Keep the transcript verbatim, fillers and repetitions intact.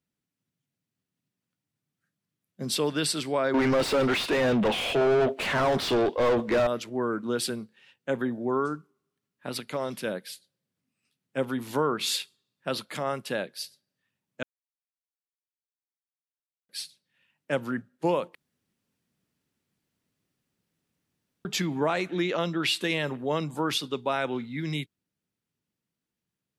And so this is why we must understand the whole counsel of God's word. Listen, every word has a context. Every verse has a context. Every book. To rightly understand one verse of the Bible, you need